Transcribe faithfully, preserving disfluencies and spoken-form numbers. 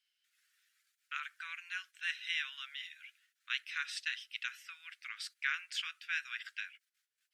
Ar gornel ddeheuol y mur, mae castell gyda thŵr dros gant troedfedd o uchder.